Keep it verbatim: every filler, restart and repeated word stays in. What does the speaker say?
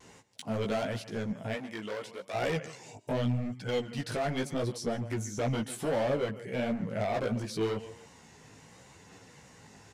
Also da echt ähm, einige Leute dabei und ähm, die tragen wir jetzt mal sozusagen gesammelt vor. Da ähm, erarbeiten sich so